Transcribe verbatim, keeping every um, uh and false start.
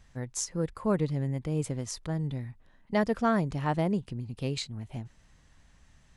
who had courted him in the days of his splendor, now declined to have any communication with him.